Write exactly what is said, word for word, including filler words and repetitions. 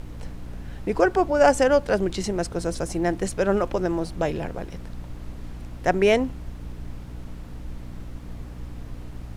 Mi cuerpo puede hacer otras muchísimas cosas fascinantes, pero no podemos bailar ballet. También